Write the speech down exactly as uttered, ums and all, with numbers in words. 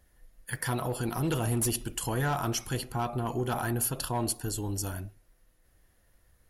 Er kann auch in anderer Hinsicht Betreuer, Ansprechpartner oder eine Vertrauensperson sein.